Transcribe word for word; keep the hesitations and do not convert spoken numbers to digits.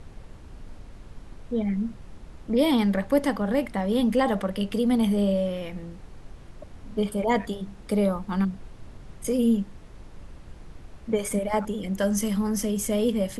Bien. Bien, respuesta correcta, bien, claro, porque crímenes de, de Cerati, creo, ¿o no? Sí, de Cerati, entonces once y seis de